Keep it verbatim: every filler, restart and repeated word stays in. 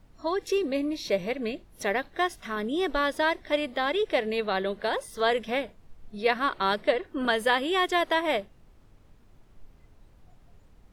हो Chi Minh शहर में सड़क का स्थानीय बाजार खरीदारी करने वालों का स्वर्ग है। यहाँ आकर मजा ही आ जाता है।